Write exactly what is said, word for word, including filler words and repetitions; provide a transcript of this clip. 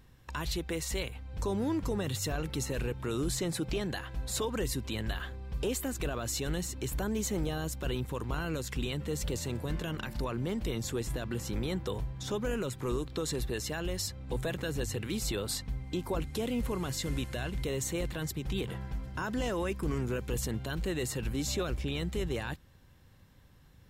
H P C, como un comercial que se reproduce en su tienda, sobre su tienda. Estas grabaciones están diseñadas para informar a los clientes que se encuentran actualmente en su establecimiento sobre los productos especiales, ofertas de servicios y cualquier información vital que desee transmitir. Hable hoy con un representante de servicio al cliente de H P C.